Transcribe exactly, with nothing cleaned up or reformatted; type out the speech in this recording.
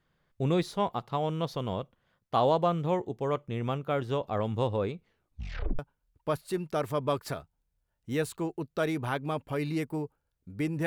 ঊনৈছশ আঠাৱন্ন চনত তাৱা বান্ধৰ ওপৰত নিৰ্মাণ कार्य आरम्भ হয়। पश्चिमतर्फ बग्छ, यसको उत्तरी भागमा फैलिएको विन्ध्य